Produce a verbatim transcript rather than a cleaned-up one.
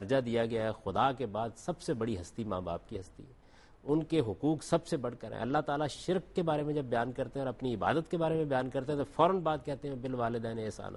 दर्जा दिया गया है। खुदा के बाद सबसे बड़ी हस्ती माँ बाप की हस्ती है, उनके हुकूक सबसे बढ़कर है। अल्लाह ताला शिर्क के बारे में जब बयान करते हैं और अपनी इबादत के बारे में बयान करते हैं तो फ़ौरन बात कहते हैं बिल वालिदैन एहसाना।